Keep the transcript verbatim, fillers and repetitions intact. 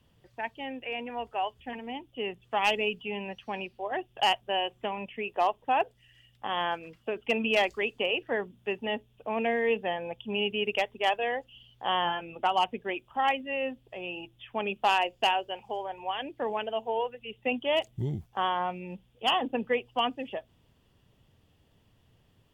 The second annual golf tournament is Friday, June the twenty-fourth at the Stone Tree Golf Club. Um, so it's going to be a great day for business owners and the community to get together. Um, we've got lots of great prizes, a twenty-five thousand hole-in-one for one of the holes if you sink it. Um, yeah, and some great sponsorships.